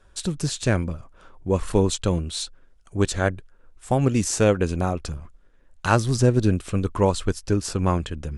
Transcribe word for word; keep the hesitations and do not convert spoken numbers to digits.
Most of this chamber were four stones, which had formerly served as an altar, as was evident from the cross which still surmounted them.